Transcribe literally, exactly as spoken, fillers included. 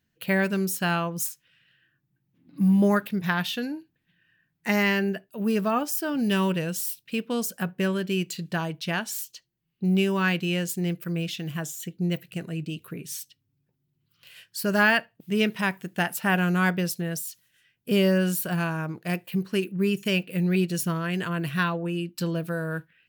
care of themselves, more compassion. And we've also noticed people's ability to digest new ideas and information has significantly decreased. So that the impact that that's had on our business is um, a complete rethink and redesign on how we deliver